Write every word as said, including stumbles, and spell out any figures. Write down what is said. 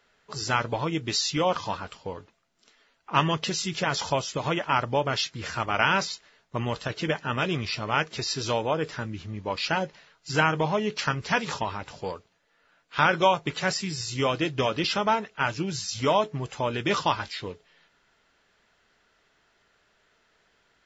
ضربه‌های بسیار خواهد خورد. اما کسی که از خواسته‌های اربابش بیخبر است و مرتکب عملی می شود که سزاوار تنبیه می باشد، ضربه‌های کمتری خواهد خورد. هرگاه به کسی زیاده داده شود، از او زیاد مطالبه خواهد شد.